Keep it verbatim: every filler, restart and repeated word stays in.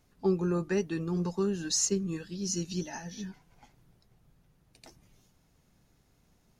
englobait de nombreuses seigneuries et villages.